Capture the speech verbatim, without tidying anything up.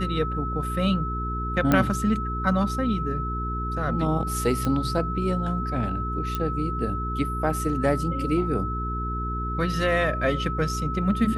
parceria pro COFEN, que é para hum. facilitar a nossa ida, sabe? Nossa, isso eu não sabia não, cara. Puxa vida, que facilidade incrível. Pois é, aí tipo assim, tem muito